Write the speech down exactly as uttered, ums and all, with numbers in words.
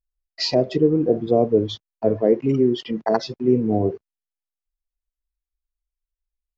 Saturable absorbers are widely used in passively mode.